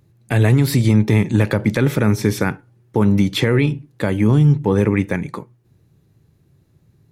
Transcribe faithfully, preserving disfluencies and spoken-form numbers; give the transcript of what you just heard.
Al año siguiente, la capital francesa, Pondicherry, cayó en poder británico.